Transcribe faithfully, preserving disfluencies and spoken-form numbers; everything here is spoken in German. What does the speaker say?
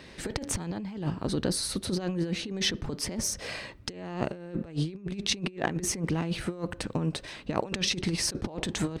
wird der Zahn dann heller. Also das ist sozusagen dieser chemische Prozess, der äh, bei jedem Bleaching Gel ein bisschen gleich wirkt und ja unterschiedlich supported wird.